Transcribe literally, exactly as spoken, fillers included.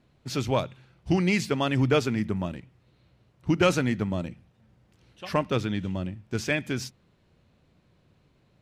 This is what? Who needs the money? Who doesn't need the money? Who doesn't need the money? Trump, Trump doesn't need the money. DeSantis